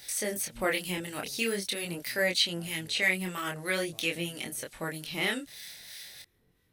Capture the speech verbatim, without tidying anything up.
since supporting him and what he was doing, encouraging him, cheering him on, really giving and supporting him.